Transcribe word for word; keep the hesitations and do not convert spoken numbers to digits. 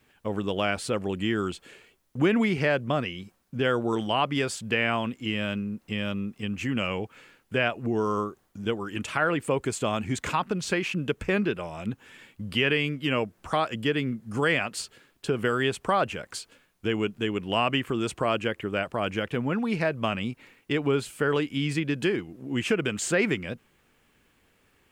over the last several years. When we had money, there were lobbyists down in in in Juneau that were that were entirely focused on whose compensation depended on getting you know pro, getting grants to various projects. They would they would lobby for this project or that project, and when we had money, it was fairly easy to do. We should have been saving it.